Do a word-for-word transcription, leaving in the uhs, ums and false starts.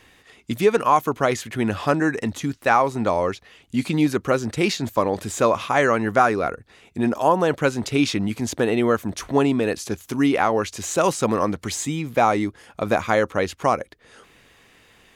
If you have an offer price between one hundred dollars and two thousand dollars, you can use a presentation funnel to sell it higher on your value ladder. In an online presentation, you can spend anywhere from twenty minutes to three hours to sell someone on the perceived value of that higher priced product.